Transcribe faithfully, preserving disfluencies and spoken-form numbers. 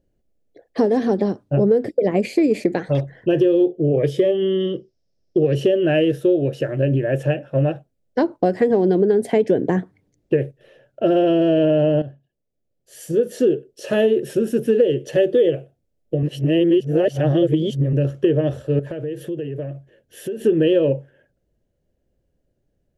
好的，好的，我们可以来试一试吧。好，那就我先我先来说我想的，你来猜好吗？好，我看看我能不能猜准吧。对，呃，十次猜十次之内猜对了，我们现在没其他想好可以请的对方喝咖啡，输的一方；十次没有